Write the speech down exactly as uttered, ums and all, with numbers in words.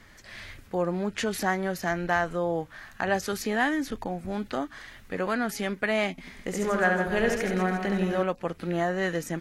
por muchos años han dado a la sociedad en su conjunto, pero bueno, siempre decimos las mujeres que no han tenido la oportunidad de desempeñar